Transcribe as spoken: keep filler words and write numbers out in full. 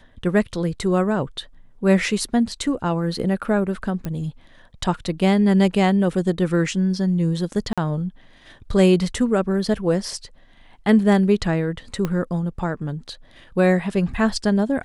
directly to a rout, where she spent two hours in a crowd of company, talked again and again over the diversions and news of the town, played two rubbers at whist, and then retired to her own apartment, where, having passed another